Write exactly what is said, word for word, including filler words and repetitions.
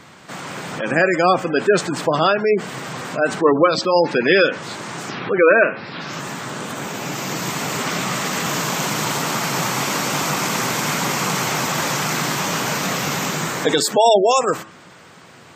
And heading off in the distance behind me, that's where West Alton is. Look at that. Like a small water